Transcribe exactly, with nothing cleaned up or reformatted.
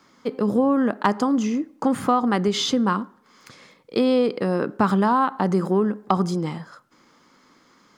rôles attendus, conformes à des schémas, et euh, par là à des rôles ordinaires.